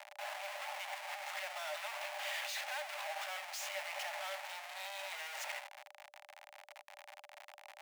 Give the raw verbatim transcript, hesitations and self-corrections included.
vraiment là. Je suis capable de comprendre aussi avec la pandémie, euh, ce que